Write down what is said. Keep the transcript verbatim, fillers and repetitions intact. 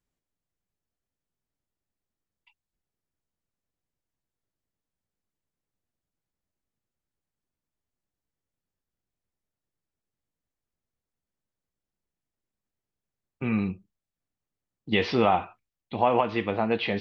嗯，也是啊，花的话基本上在全